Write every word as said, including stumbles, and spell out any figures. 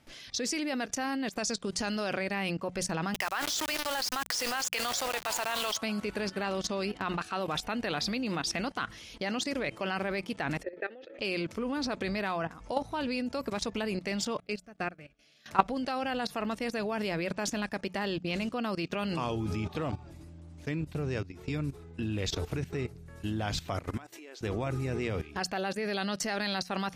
Soy Silvia Merchán, estás escuchando Herrera en COPE Salamanca. Van subiendo las máximas que no sobrepasarán los veintitrés grados hoy. Han bajado bastante las mínimas, se nota. Ya no sirve con la Rebequita, necesitamos el plumas a primera hora. Ojo al viento que va a soplar intenso esta tarde. Apunta ahora a las farmacias de guardia abiertas en la capital. Vienen con Auditrón. Auditrón, centro de audición, les ofrece las farmacias de guardia de hoy. Hasta las diez de la noche abren las farmacias